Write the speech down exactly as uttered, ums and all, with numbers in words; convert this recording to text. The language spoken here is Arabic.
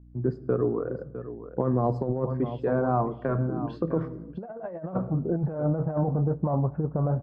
دستر و... وان عصابات في الشارع والكلام ده مش ثقافة. لا لا يعني اقصد انت مثلا ممكن تسمع موسيقى مثلا